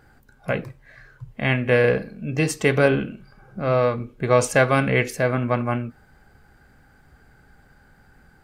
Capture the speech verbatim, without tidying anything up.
right? And uh, this table, uh, because seven eight seven one one